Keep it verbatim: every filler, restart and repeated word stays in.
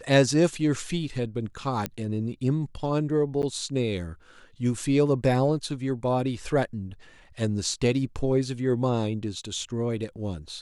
As if your feet had been caught in an imponderable snare, you feel the balance of your body threatened, and the steady poise of your mind is destroyed at once.